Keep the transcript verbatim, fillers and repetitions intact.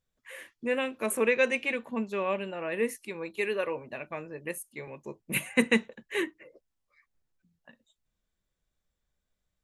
で、なんかそれができる根性あるならレスキューもいけるだろうみたいな感じでレスキューも取って